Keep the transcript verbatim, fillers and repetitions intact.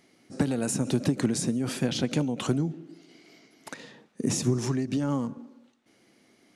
Appel à la sainteté que le Seigneur fait à chacun d'entre nous. Et si vous le voulez bien,